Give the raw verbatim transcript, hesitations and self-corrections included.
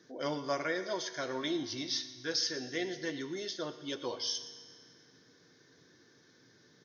Fou el darrer dels carolingis descendents de Lluís el Pietós.